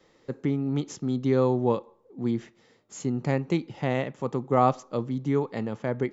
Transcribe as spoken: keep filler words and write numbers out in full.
developing mixed media work with synthetic hair photographs a video and a fabric